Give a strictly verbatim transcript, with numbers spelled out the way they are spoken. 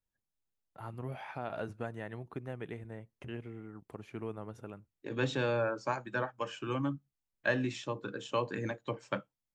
هنروح اسبانيا، يعني ممكن نعمل ايه هناك غير برشلونة مثلا؟ يا باشا صاحبي ده راح برشلونة، قال لي الشاطئ الشاطئ هناك تحفة.